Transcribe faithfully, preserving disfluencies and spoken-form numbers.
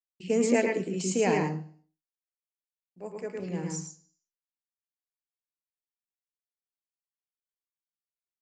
inteligencia artificial. ¿Vos qué opinás?